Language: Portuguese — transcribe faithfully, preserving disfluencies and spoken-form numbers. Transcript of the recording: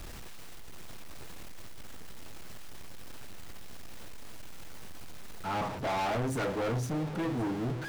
Rapaz, agora você me pegou.